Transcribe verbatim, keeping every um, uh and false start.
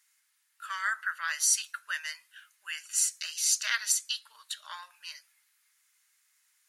Kaur provides Sikh women with a status equal to all men.